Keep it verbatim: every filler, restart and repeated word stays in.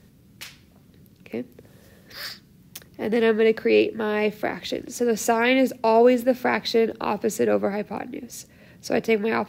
Okay. And then I'm going to create my fraction. So the sine is always the fraction opposite over hypotenuse. So I take my